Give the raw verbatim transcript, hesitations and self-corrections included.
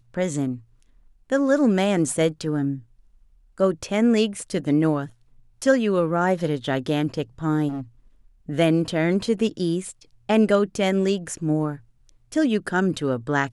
prison. The little man said to him, "Go ten leagues to the north, till you arrive at a gigantic pine. Then turn to the east, and go ten leagues more, till you come to a black